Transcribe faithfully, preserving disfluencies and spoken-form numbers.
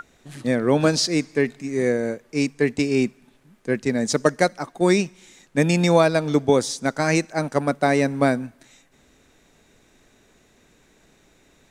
Yeah, Romans eight thirty-eight, thirty-nine. Sapagkat ako'y naniniwalang lubos na kahit ang kamatayan man